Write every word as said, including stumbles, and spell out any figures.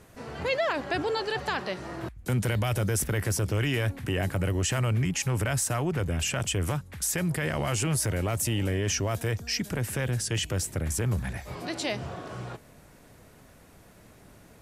Păi da, pe bună dreptate. Întrebată despre căsătorie, Bianca Drăgușanu nici nu vrea să audă de așa ceva, semn că i-au ajuns relațiile eșuate și preferă să-și păstreze numele. De ce?